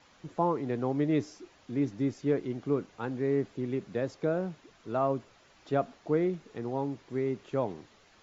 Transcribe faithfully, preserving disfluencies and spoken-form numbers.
Found in the nominees' list this year include Andre Filipe Desker, Lau Chiap Khai and Wong Kwei Cheong.